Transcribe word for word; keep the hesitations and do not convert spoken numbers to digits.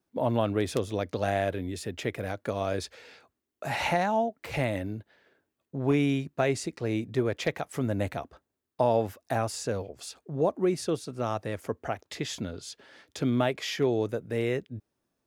online resources like GLAD, and you said, check it out, guys. How can we basically do a checkup from the neck up of ourselves? What resources are there for practitioners to make sure that they're